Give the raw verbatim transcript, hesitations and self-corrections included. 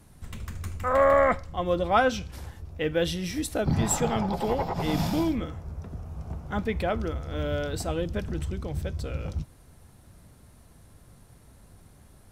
euh, en mode rage, et ben j'ai juste appuyé sur un bouton et boum, impeccable. Euh, ça répète le truc en fait. Euh...